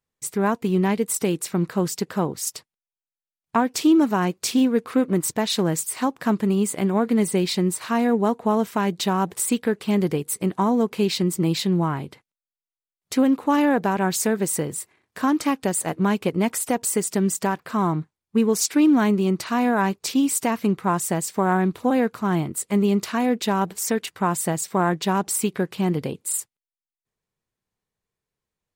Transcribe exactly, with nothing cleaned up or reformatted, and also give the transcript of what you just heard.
throughout the United States from coast to coast. Our team of I T recruitment specialists help companies and organizations hire well-qualified job seeker candidates in all locations nationwide. To inquire about our services, contact us at mike at next step systems dot com. We will streamline the entire I T staffing process for our employer clients and the entire job search process for our job seeker candidates.